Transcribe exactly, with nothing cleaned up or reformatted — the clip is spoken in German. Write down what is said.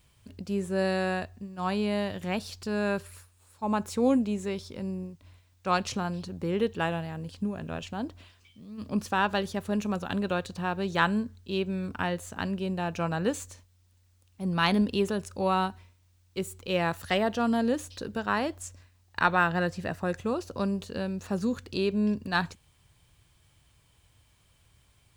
diese neue rechte Formation, die sich in Deutschland bildet, leider ja nicht nur in Deutschland. Und zwar, weil ich ja vorhin schon mal so angedeutet habe, Jan eben als angehender Journalist. In meinem Eselsohr ist er freier Journalist bereits, aber relativ erfolglos und ähm, versucht eben nach